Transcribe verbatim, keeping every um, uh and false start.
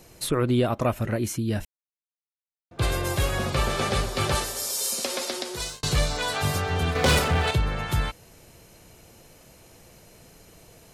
السعودية أطراف الرئيسية.